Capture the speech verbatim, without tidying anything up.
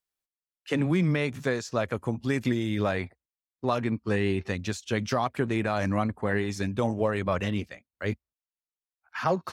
can we make this like a completely like plug and play thing? Just like drop your data and run queries and don't worry about anything, right? How